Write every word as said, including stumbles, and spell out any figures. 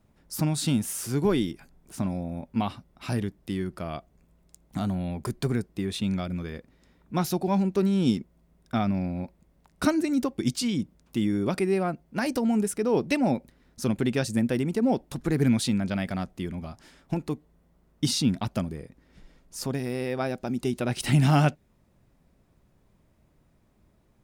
そのシーンすごいそのまあ入るっていうか、あのグッとくるっていうシーンがあるので、まあそこは本当にあの完全にトップいちいっていうわけではないと思うんですけど、でもそのプリキュア史全体で見てもトップレベルのシーンなんじゃないかなっていうのが本当一シーンあったので、それはやっぱ見ていただきたいな。